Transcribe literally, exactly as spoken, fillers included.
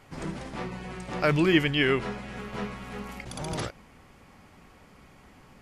I believe in you.